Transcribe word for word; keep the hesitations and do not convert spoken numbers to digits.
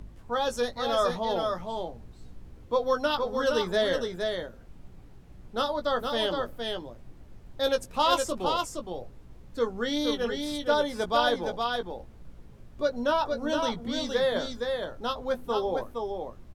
present, present in, our home. in our homes. But we're not, but we're really, not there. really there. Not with our not family. With our family. And it's possible, and it's possible to read, to read and study, and the, study Bible, the Bible, but not but really, not be, really there. be there. Not with the not Lord. With the Lord.